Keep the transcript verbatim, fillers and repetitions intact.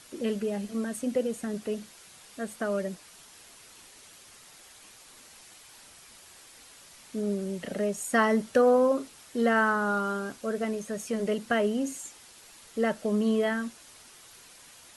El viaje más interesante hasta ahora. Mm, resalto la organización del país, la comida,